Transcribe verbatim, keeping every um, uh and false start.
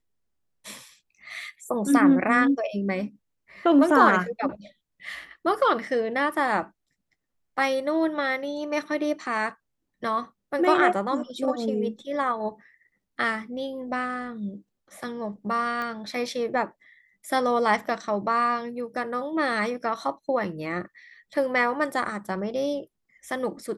สงอืสารร่างตัวมเองไหมสงสาเมื่อก่อนคือแบรบเมื่อก่อนคือน่าจะแบบไปนู่นมานี่ไม่ค่อยได้พักเนาะมันก็ไม่ได้อาจจะต้องพักเลมีช่วงชียวิตที่เราอ่ะนิ่งบ้างสงบบ้างใช้ชีวิตแบบ slow life กับเขาบ้างอยู่กับน้องหมาอยู่กับครอบครัวอย่างเงี้ยถึงแม้ว่ามันจะอาจจะไม่ได้สนุกสุด